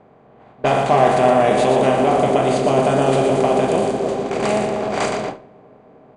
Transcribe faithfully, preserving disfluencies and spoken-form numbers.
That part, alright, so we're going to block up on this part and all the part of it.